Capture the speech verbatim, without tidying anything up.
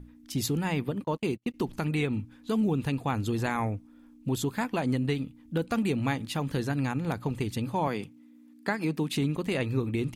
Chỉ số này vẫn có thể tiếp tục tăng điểm do nguồn thanh khoản dồi dào. Một số khác lại nhận định đợt tăng điểm mạnh trong thời gian ngắn là không thể tránh khỏi. Các yếu tố chính có thể ảnh hưởng đến